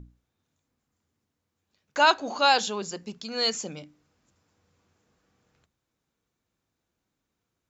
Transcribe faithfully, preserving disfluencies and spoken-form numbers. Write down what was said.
как ухаживать за пекинесами